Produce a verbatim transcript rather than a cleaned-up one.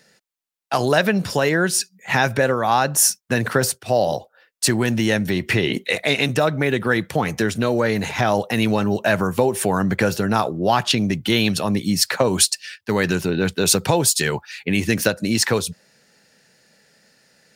eleven players have better odds than Chris Paul to win the M V P. And Doug made a great point. There's no way in hell anyone will ever vote for him because they're not watching the games on the East Coast the way they're, they're, they're supposed to. And he thinks that's an East Coast